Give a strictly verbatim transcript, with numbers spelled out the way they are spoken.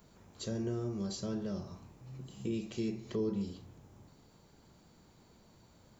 Chana Masala Yakitori